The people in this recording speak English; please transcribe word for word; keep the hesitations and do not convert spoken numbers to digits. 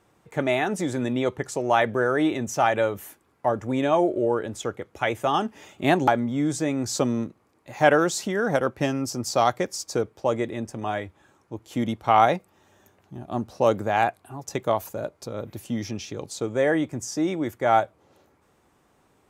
commands using the NeoPixel library inside of Arduino or in CircuitPython. And I'm using some headers here, header pins and sockets, to plug it into my little Qt Py. Unplug that. I'll take off that uh, diffusion shield. So there you can see we've got